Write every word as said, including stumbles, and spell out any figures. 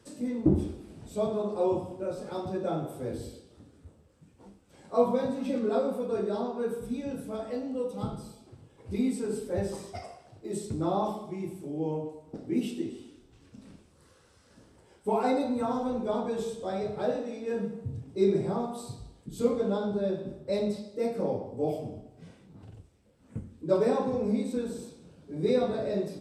Kind, sondern auch das Erntedankfest. Auch wenn sich im Laufe der Jahre viel verändert hat, dieses Fest ist nach wie vor wichtig. Vor einigen Jahren gab es bei Aldi im Herbst sogenannte Entdeckerwochen. In der Werbung hieß es, werde Entdecker.